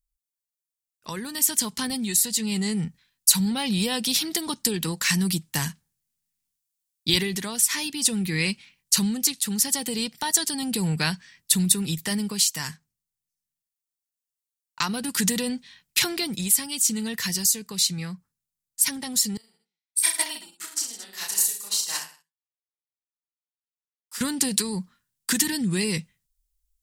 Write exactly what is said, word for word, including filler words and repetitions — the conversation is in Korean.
언론에서 접하는 뉴스 중에는 정말 이해하기 힘든 것들도 간혹 있다. 예를 들어 사이비 종교에 전문직 종사자들이 빠져드는 경우가 종종 있다는 것이다. 아마도 그들은 평균 이상의 지능을 가졌을 것이며 상당수는 상당히 높은 지능을 가졌을 것이다. 그런데도 그들은 왜